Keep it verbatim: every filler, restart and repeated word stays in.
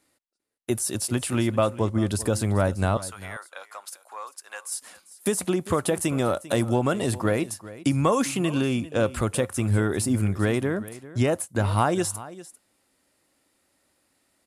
it's it's literally about what we are discussing right now. So here uh, comes the quote, and it's physically protecting a, a woman is great. Emotionally uh, protecting her is even greater. Yet the highest